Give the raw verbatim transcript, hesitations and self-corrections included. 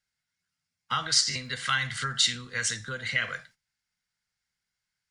Augustine defined virtue as a good habit.